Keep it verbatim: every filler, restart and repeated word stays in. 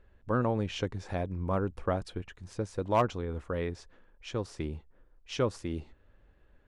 Byrne only shook his head and muttered threats which consisted largely of the phrase, "She'll see, she'll see."